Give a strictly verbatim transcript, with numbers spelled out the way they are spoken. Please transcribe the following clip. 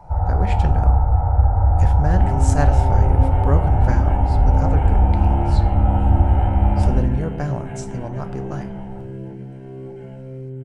I wish to know if man can satisfy you for broken vows with other good deeds, so that in your balance they will not be light.